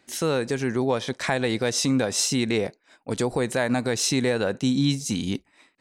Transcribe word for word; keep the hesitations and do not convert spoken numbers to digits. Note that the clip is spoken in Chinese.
次就是如果是开了一个新的系列，我就会在那个系列的第一集